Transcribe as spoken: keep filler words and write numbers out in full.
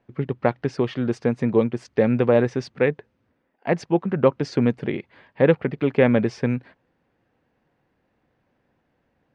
people to practice social distancing going to stem the virus's spread? I'd spoken to Doctor Sumitri, head of critical care medicine